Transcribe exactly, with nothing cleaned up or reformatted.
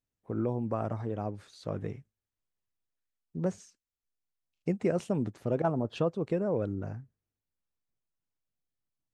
كلهم بقى راحوا يلعبوا في السعودية. بس انتي اصلا بتتفرجي على ماتشات وكده ولا؟